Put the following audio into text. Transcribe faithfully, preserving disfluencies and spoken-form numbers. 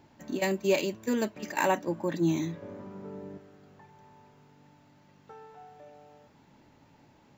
yang dia itu lebih ke alat ukurnya.